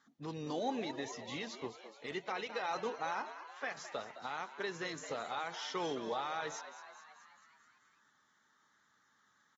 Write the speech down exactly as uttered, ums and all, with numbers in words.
no nome desse disco, ele tá ligado à festa, à presença, a show, a